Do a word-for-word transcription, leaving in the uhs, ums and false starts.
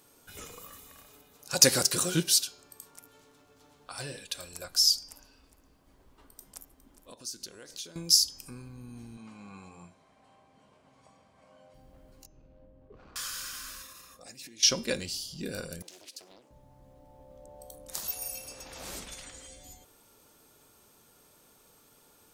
Hat der gerade gerülpst? Alter Lachs. Opposite directions. Hm. Eigentlich will ich schon gerne hier.